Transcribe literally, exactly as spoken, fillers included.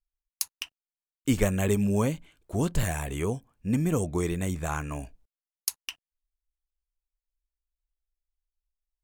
igana rĩmwe kuota yarĩo nĩ mĩrongo ĩrĩ na ithano.